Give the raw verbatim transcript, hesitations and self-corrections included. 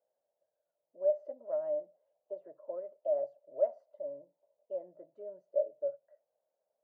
Weston Ryan is recorded as Westoun in the Domesday Book.